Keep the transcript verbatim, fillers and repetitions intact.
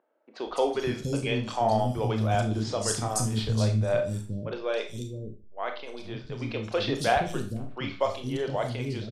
until COVID is again calm. We'll wait till after the summertime and shit like that. But it's like, why can't we just, if we can push it back for three fucking years, why can't you just